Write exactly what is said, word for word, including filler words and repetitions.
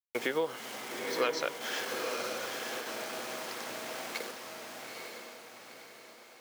people. So that's it.